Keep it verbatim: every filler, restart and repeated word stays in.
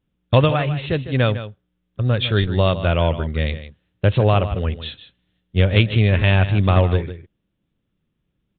Although I, he said, you know, I'm not sure he loved that Auburn game. That's a lot of points. You know, eighteen and a half, he modeled it